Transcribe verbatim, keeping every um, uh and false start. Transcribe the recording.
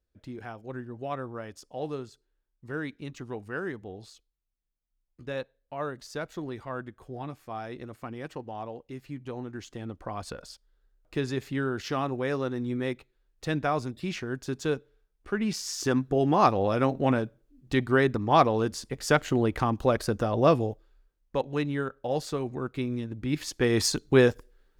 do you have? What are your water rights? All those very integral variables that are exceptionally hard to quantify in a financial model if you don't understand the process. Because if you're Sean Whalen and you make ten thousand t-shirts, it's a pretty simple model. I don't want to degrade the model. It's exceptionally complex at that level. But when you're also working in the beef space with